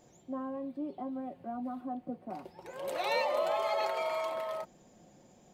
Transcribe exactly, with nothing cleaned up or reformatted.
Naranji Emirate Ramahantuka.